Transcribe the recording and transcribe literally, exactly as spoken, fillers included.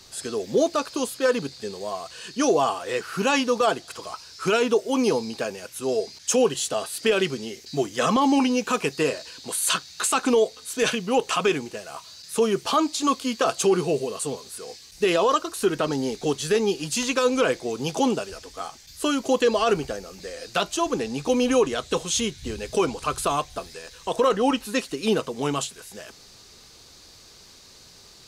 ですけど、毛沢東スペアリブっていうのは、要は、えー、フライドガーリックとか、フライドオニオンみたいなやつを調理したスペアリブに、もう山盛りにかけて、もうサックサクのスペアリブを食べるみたいな、そういうパンチの効いた調理方法だそうなんですよ。で、柔らかくするために、こう、事前にいちじかんぐらいこう煮込んだりだとか、そういう工程もあるみたいなんで、ダッチオーブンで煮込み料理やってほしいっていうね、声もたくさんあったんで、あ、これは両立できていいなと思いましてですね。